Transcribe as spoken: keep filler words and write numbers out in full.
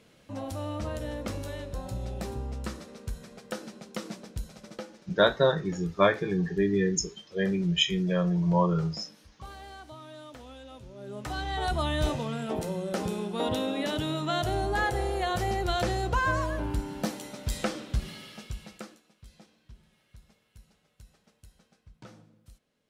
Data is a vital ingredient of training machine learning models.